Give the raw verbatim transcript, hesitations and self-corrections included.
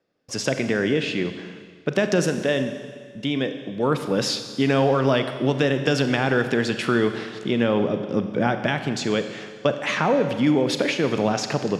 It's a secondary issue. But that doesn't then deem it worthless, you know, or like, well, then it doesn't matter if there's a true, you know, a, a backing to it. But how have you, especially over the last couple of